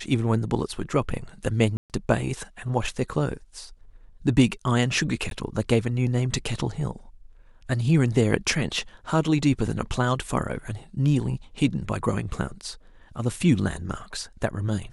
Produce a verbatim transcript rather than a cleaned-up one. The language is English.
even when the bullets were dropping, the men to bathe and wash their clothes. The big iron sugar kettle that gave a new name to Kettle Hill. And here and there a trench, hardly deeper than a ploughed furrow and nearly hidden by growing plants, are the few landmarks that remain.